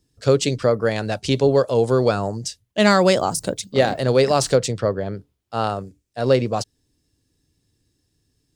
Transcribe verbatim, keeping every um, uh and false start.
coaching program that people were overwhelmed. In our weight loss coaching program. Yeah, in a weight loss coaching program um, at Lady Boss.